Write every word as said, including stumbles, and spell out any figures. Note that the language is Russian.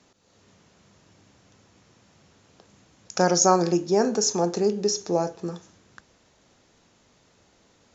тарзан легенда смотреть бесплатно